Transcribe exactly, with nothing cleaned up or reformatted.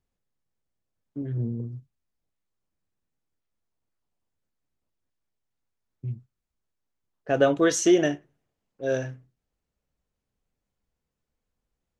Uhum. Cada um por si, né? É.